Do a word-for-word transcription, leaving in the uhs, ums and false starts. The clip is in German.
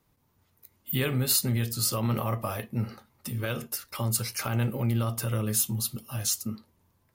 Hier müssen wir zusammenarbeiten, die Welt kann sich keinen Unilateralismus leisten.